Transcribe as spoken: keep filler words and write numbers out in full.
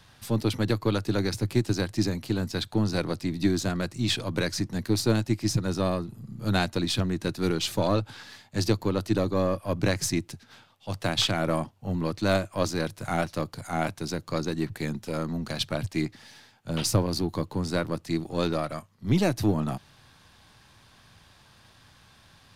Fontos, mert gyakorlatilag ezt a kétezer-tizenkilences konzervatív győzelmet is a Brexitnek köszönhetik, hiszen ez az ön által is említett vörös fal, ez gyakorlatilag a, a Brexit hatására omlott le, azért álltak át ezek az egyébként munkáspárti szavazók a konzervatív oldalra. Mi lett volna,